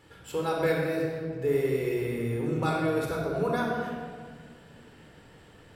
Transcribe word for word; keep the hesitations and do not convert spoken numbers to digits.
Zonas verdes de un barrio de esta comuna.